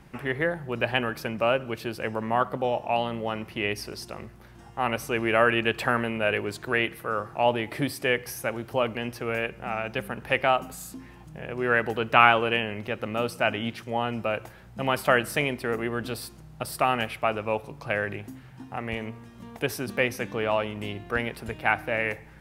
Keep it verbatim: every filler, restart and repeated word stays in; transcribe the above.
You're here with the Henriksen Bud, which is a remarkable all-in-one P A system. Honestly, we'd already determined that it was great for all the acoustics that we plugged into it, uh, different pickups. Uh, we were able to dial it in and get the most out of each one, but then when I started singing through it, we were just astonished by the vocal clarity. I mean, this is basically all you need. Bring it to the cafe,